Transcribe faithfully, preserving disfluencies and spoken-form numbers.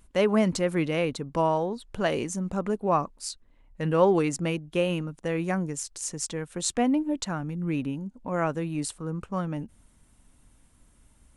They went every day to balls, plays, and public walks, and always made game of their youngest sister for spending her time in reading or other useful employment.